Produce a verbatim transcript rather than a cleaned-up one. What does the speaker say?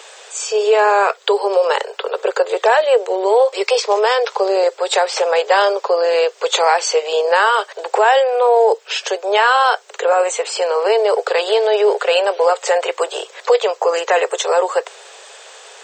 того моменту. Наприклад, в Італії було в якийсь момент, коли почався Майдан, коли почалася війна, буквально щодня відкривалися всі новини Україною, Україна була в центрі подій. Потім, коли Італія почала рухати